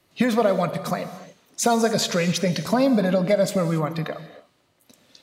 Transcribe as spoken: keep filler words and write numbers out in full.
Here's what I want to claim. Sounds like a strange thing to claim, but it'll get us where we want to go.